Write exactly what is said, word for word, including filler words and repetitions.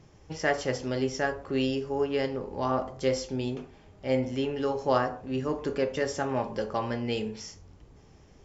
Names such as Melissa Kwee, Ho Yen Wah Jesmine and Lim Loh Huat We Hope to capture Some of The Common Names